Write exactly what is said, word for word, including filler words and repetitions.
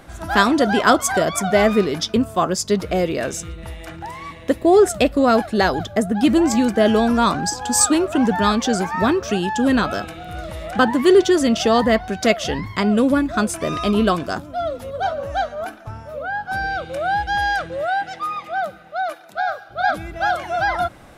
found at the outskirts of their village in forested areas. The calls echo out loud as the gibbons use their long arms to swing from the branches of one tree to another. But the villagers ensure their protection and no one hunts them any longer.